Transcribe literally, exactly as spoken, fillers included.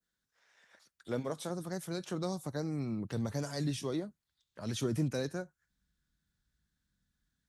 لما رحت اشتغلت في مكان فرنتشر ده، فكان كان مكان عالي شويه، عالي شويتين ثلاثه.